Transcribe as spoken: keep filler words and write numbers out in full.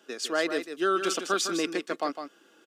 this, right? If you're just a person they picked up on